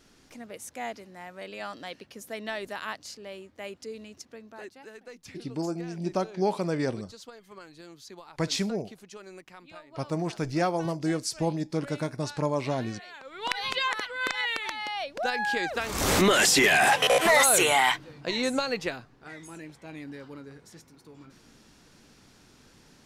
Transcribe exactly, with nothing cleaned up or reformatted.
A bit scared in there, really, aren't they? Because they know that actually they do need to bring back Jeffrey. Было не так плохо, наверное. Почему? Потому что дьявол нам дает вспомнить только, как нас провожали. Marcia. Marcia. Are you the manager? My name's Danny, and they're one of the assistant store managers.